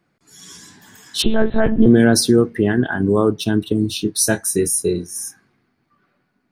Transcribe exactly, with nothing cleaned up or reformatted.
She has had numerous European and World Championship successes.